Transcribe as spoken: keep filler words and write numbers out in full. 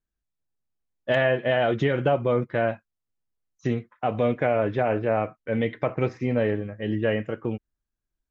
É, é o dinheiro da banca, é. Sim, a banca já, já é meio que patrocina ele, né? Ele já entra com.